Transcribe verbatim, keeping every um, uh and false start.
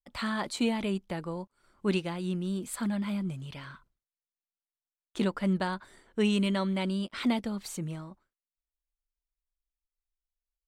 다 죄 아래 있다고 우리가 이미 선언하였느니라. 기록한 바 의인은 없나니 하나도 없으며